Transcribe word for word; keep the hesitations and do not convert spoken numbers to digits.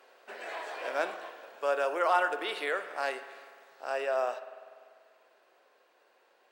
Amen. But uh, we're honored to be here. I, I, uh,